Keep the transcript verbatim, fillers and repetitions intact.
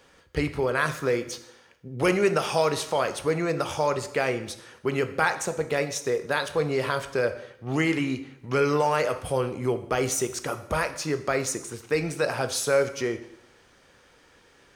people and athletes, when you're in the hardest fights, when you're in the hardest games, when you're backed up against it, that's when you have to really rely upon your basics. Go back to your basics, the things that have served you.